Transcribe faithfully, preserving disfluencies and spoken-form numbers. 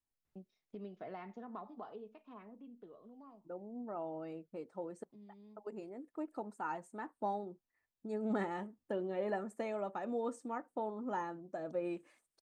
thì mình phải làm cho nó bóng bẩy để khách hàng mới tin tưởng đúng không? Đúng rồi, thì thôi sự- Ừ. tôi thì nhất quyết không xài smartphone, nhưng mà từ ngày đi làm sale là phải mua smartphone làm, tại vì